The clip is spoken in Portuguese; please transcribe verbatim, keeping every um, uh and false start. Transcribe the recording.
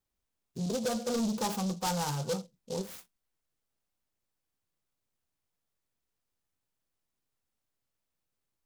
Obrigado pela indicação do Panágua.